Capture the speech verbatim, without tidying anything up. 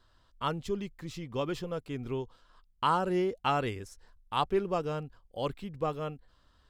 আঞ্চলিক কৃষি গবেষণা কেন্দ্র আর.এ.আর.এস, আপেল বাগান, অর্কিড বাগান